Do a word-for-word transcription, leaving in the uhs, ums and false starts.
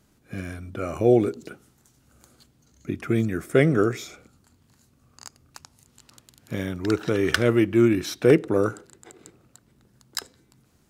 and uh, hold it between your fingers. And with a heavy-duty stapler,